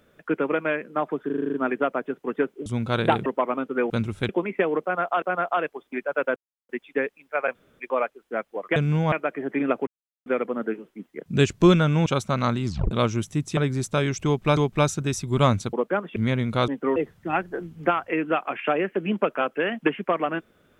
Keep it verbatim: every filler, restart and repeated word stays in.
Câtă vreme n-a fost finalizat acest proces în care pentru Parlamentul European. Comisia Europeană are posibilitatea de a decide intrarea în vigoare a acestui acord, chiar nu ar... dacă se trimite la Curtea Europeană de Justiție. Deci până nu această analiză de la justiție ar exista, eu știu, o plasă, o plasă de siguranță. European și în cazul... Exact, da, exact, așa este, din păcate, deși Parlamentul